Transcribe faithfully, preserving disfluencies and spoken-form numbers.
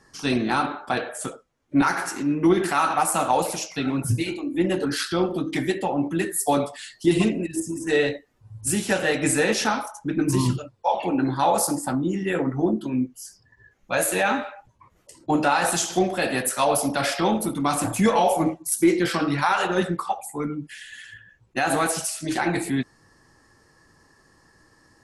springen, ja, weil nackt in null Grad Wasser rauszuspringen und es weht und windet und stürmt und Gewitter und Blitz und hier hinten ist diese sichere Gesellschaft mit einem sicheren Job und einem Haus und Familie und Hund und weißt du ja, und da ist das Sprungbrett jetzt raus und da stürmt und du machst die Tür auf und es weht dir schon die Haare durch den Kopf und ja, so hat sich das für mich angefühlt.